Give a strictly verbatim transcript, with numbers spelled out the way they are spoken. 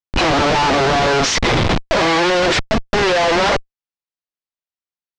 in a lot of ways. And if we are